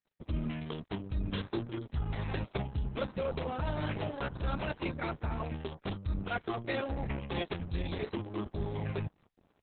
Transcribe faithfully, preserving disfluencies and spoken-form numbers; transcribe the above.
Eu tô doando a cama de casal pra qualquer um.